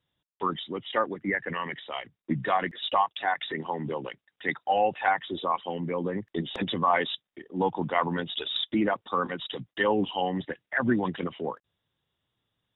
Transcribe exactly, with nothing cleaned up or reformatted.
First, let's start with the economic side. We've got to stop taxing home building. Take all taxes off home building, incentivize local governments to speed up permits, to build homes that everyone can afford.